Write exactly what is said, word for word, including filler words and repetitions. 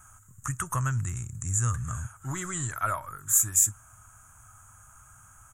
plutôt quand même des, des hommes. Hein. Oui, oui. Alors, c'est, c'est